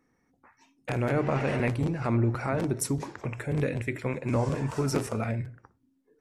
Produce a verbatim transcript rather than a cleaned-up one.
Erneuerbare Energien haben lokalen Bezug und können der Entwicklung enorme Impulse verleihen.